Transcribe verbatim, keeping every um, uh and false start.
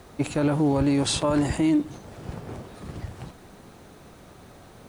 له ولي الصالحين